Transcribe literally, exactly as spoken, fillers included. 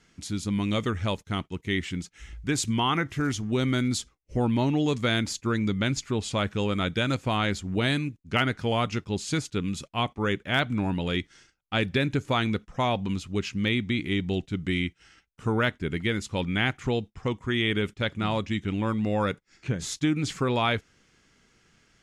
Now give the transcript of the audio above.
among other health complications. This monitors women's hormonal events during the menstrual cycle and identifies when gynecological systems operate abnormally, identifying the problems which may be able to be corrected. Again, it's called Natural Procreative Technology. You can learn more at okay. Students for Life.